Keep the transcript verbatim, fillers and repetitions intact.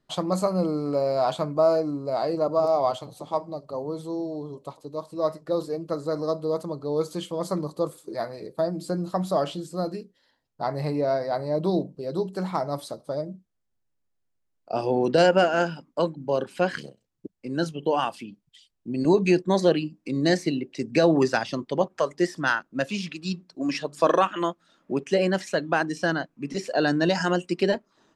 عشان مثلا ال... عشان بقى العيلة بقى، وعشان صحابنا اتجوزوا وتحت ضغط دلوقتي، تتجوز امتى ازاي لغاية دلوقتي ما اتجوزتش، فمثلا نختار في يعني فاهم سن خمسة وعشرين سنة دي. يعني هي يعني يا دوب يا دوب تلحق نفسك فاهم. اهو ده بقى اكبر فخ الناس بتقع فيه. من وجهة نظري الناس اللي بتتجوز عشان تبطل تسمع مفيش جديد ومش هتفرحنا، وتلاقي نفسك بعد سنة بتسأل انا ليه عملت كده،